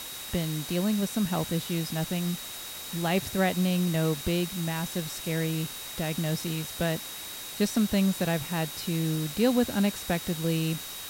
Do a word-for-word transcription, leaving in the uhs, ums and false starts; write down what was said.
been dealing with some health issues, nothing life-threatening, no big, massive, scary diagnoses, but just some things that I've had to deal with unexpectedly